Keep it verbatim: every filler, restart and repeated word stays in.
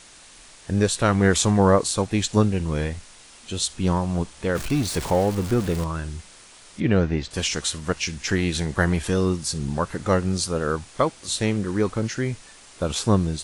And this time we are somewhere out Southeast London way, just beyond what they are pleased to call the building line. You know, these districts of wretched trees and grimy fields and market gardens that are about the same to real country that a slum is